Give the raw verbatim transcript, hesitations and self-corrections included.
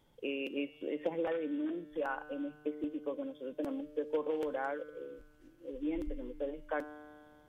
Eh, es, esa es la denuncia en específico que nosotros tenemos que corroborar, eh, bien tenemos que descartar